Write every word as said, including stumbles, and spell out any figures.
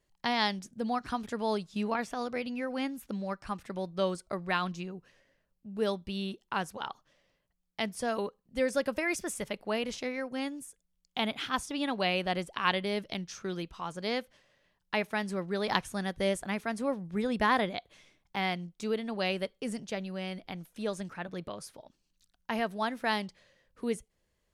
And the more comfortable you are celebrating your wins, the more comfortable those around you will be as well. And so there's like a very specific way to share your wins, and it has to be in a way that is additive and truly positive. I have friends who are really excellent at this, and I have friends who are really bad at it and do it in a way that isn't genuine and feels incredibly boastful. I have one friend who is